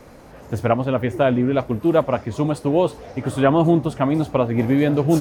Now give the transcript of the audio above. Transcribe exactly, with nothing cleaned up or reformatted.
Te esperamos en la Fiesta del Libro y la Cultura para que sumes tu voz y construyamos juntos caminos para seguir viviendo juntos